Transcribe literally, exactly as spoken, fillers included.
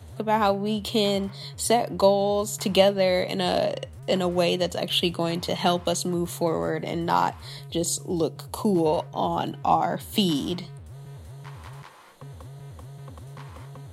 about how we can set goals together in a in a way that's actually going to help us move forward and not just look cool on our feed.